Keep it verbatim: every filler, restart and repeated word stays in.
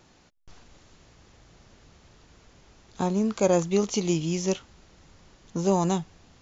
alinka разбил телевизор зона